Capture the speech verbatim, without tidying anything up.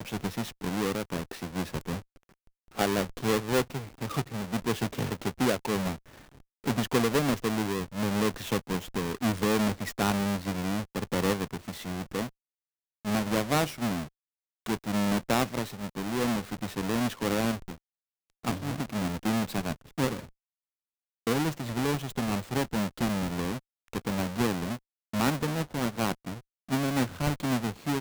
και εσείς πολύ ωραία τα εξηγήσατε, αλλά και εγώ και έχω την εντύπωση και αρκετοί ακόμα δυσκολευόμαστε λίγο με λέξεις όπως το ιδέο, μεθυστάμενη, ζηλή, περπερεύεται, φυσιούται. Να διαβάσουμε και την μετάφραση με πολύ όμορφη της Ελένης Χορεάνθου, αυτή την κοινωνική μου της αγάπης. Ωραία. Όλες τις γλώσσες των ανθρώπων και μιλώ και των αγγέλων, μα αν δεν έχω αγάπη, είναι ένα χάλκινο δοχείο